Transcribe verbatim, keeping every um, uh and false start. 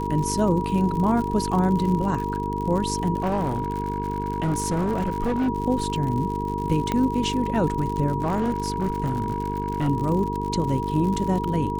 And so King Mark was armed in black, horse and all. And so at a privy postern they two issued out with their varlets with them, and rode till they came to that lake,